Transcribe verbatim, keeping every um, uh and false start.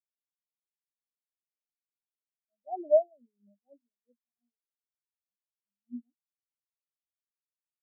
ده اللي هو الموضوع اللي موجود بقى.